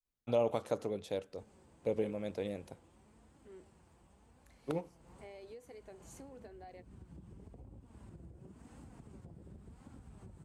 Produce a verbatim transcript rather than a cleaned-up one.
andrò a qualche altro concerto, però per il momento niente. Mm. Tu? Eh, io sarei tantissimo voluta andare a